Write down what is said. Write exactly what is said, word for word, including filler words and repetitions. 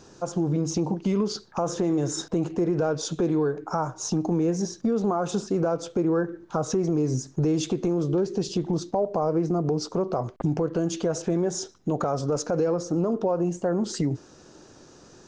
máximo vinte e cinco quilos. As fêmeas têm que ter idade superior a cinco meses e os machos idade superior a seis meses, desde que tenham os dois testículos palpáveis na bolsa escrotal. Importante que as fêmeas, no caso das cadelas, não podem estar no cio.